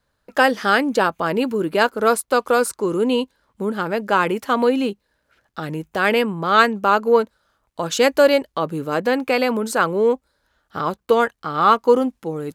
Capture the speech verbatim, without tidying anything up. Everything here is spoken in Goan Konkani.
एका ल्हान जापानी भुरग्याक रस्तो क्रॉस करुनी म्हूण हांवें गाडी थांबयली, आनी ताणें मान बागोवन अशे तरेन अभिवादन केलें म्हूण सांगूं, हांव तोंड आं करून पळयत